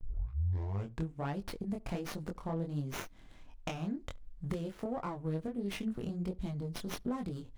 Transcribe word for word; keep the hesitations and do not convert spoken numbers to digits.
the right in the case of the colonies, and therefore our revolution for independence was bloody.